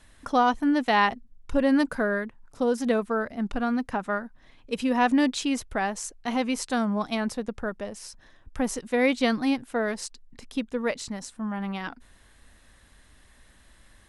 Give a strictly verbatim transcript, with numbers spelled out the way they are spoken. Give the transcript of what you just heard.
Cloth in the vat, put in the curd, close it over, and put on the cover. If you have no cheese press, a heavy stone will answer the purpose. Press it very gently at first to keep the richness from running out.